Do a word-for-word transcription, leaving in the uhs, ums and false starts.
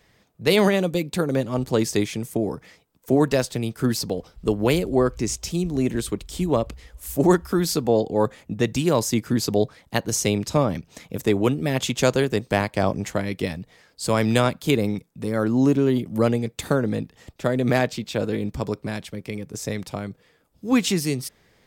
They ran a big tournament on PlayStation four for Destiny Crucible. The way it worked is team leaders would queue up for Crucible or the D L C Crucible at the same time. If they wouldn't match each other, they'd back out and try again. So I'm not kidding. They are literally running a tournament trying to match each other in public matchmaking at the same time, which is insane.